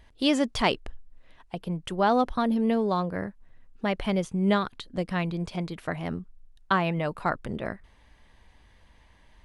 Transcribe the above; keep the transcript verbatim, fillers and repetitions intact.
He is a type. I can dwell upon him no longer. My pen is not the kind intended for him. I am no carpenter.